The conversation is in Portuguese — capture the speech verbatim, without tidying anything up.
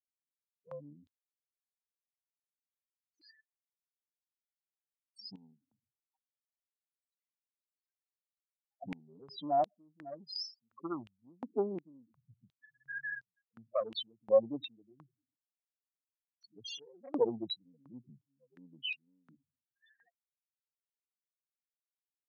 Uhum. Sim. Conheço atos, mas inclusive tem um parente muito bom do time dele. Eu sou galera do time dele, do time.